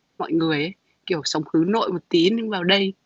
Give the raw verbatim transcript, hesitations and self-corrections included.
mọi người ấy, kiểu, sống hướng nội một tí nhưng vào đây.